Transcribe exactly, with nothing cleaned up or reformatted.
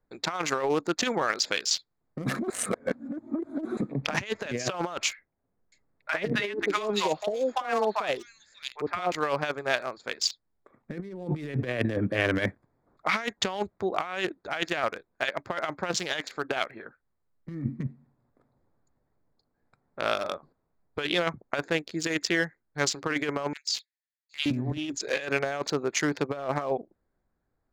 and Tanjiro with the tumor on his face. I hate that yeah. so much. I hate that you have to go through the whole final fight with Tanjiro having that on his face. Maybe it won't be that bad in anime. I don't. I I doubt it. I, I'm, I'm pressing X for doubt here. uh, but you know, I think he's A tier. Has some pretty good moments. He leads Ed and Al to the truth about how